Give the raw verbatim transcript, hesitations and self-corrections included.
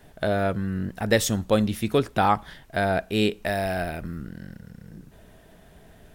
um, adesso è un po' in difficoltà uh, e um,